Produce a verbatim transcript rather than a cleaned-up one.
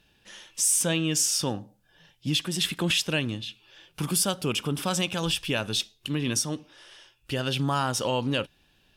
sem esse som. E as coisas ficam estranhas. Porque os atores, quando fazem aquelas piadas, que imagina, são piadas más, ou melhor,